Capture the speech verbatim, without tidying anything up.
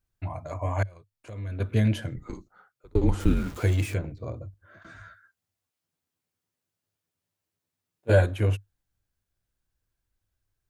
码的话，还有专门的编程课，都是可以选择的。对，就是